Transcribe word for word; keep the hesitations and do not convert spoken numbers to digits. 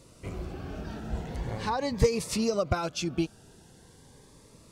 How did they feel about you being